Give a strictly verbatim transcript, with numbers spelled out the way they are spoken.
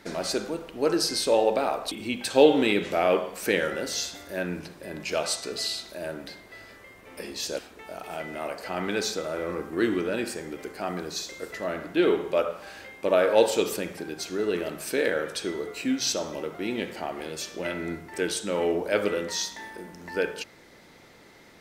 I said, what, what is this all about? He told me about fairness and, and justice, and he said, I'm not a communist and I don't agree with anything that the communists are trying to do, but, but I also think that it's really unfair to accuse someone of being a communist when there's no evidence that